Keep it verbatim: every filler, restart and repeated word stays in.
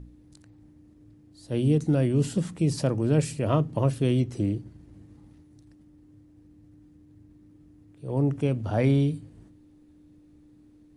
सैयदना यूसुफ की सरगुज़श्त यहाँ पहुँच गई थी कि उनके भाई